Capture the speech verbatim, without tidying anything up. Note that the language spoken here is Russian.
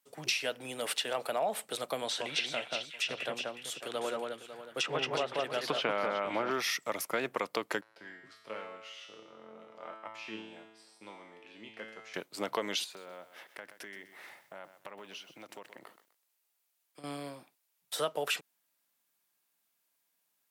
кучей админов телеграм-каналов, познакомился лично, вообще прям, прям супер доволен. Очень, очень классно, ребята. Слушай, а можешь рассказать про то, как ты устраиваешь общение с новыми людьми, как ты вообще знакомишься, как ты проводишь нетворкинг? Тогда по общему